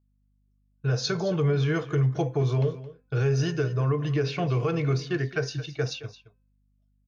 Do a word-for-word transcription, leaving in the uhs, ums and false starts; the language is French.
La seconde mesure que nous proposons réside dans l'obligation de renégocier les classifications.